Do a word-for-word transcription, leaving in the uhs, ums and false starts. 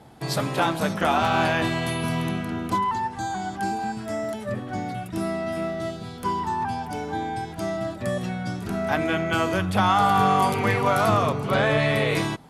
Sometimes I cry. And another time we will play.